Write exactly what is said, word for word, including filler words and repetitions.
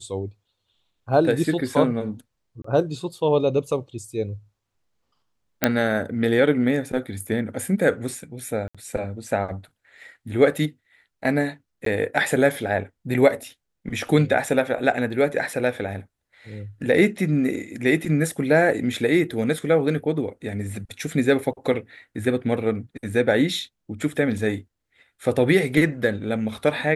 السعودي. هل دي تأثير كريستيانو صدفة؟ رونالدو. هل دي صدفة ولا ده بسبب كريستيانو؟ انا مليار المية بسبب كريستيانو. اصل انت بص بص بص بص يا عبدو، دلوقتي انا آه، احسن لاعب في العالم دلوقتي. مش كنت احسن لاعب في العالم، لا انا دلوقتي احسن لاعب في العالم. مم. لقيت ان لقيت الناس كلها، مش لقيت، هو الناس كلها واخديني قدوه. يعني إز- بتشوفني ازاي بفكر، ازاي بتمرن، ازاي بعيش، وتشوف تعمل زيي. فطبيعي جدا لما اختار حاجه